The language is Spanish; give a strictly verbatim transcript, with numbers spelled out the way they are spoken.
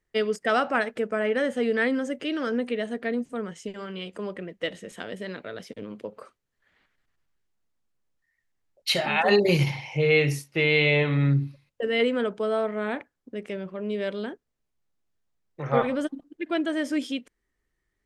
me buscaba para que para ir a desayunar y no sé qué, y nomás me quería sacar información y ahí como que meterse, ¿sabes? En la relación un poco. Entonces, Chale, este, mm, ceder y me lo puedo ahorrar, de que mejor ni verla. Porque ajá. pues a fin de cuentas es su hijita.